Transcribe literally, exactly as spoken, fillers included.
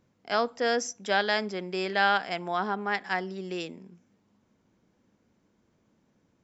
Altez, Jalan Jendela and Mohamed Ali Lane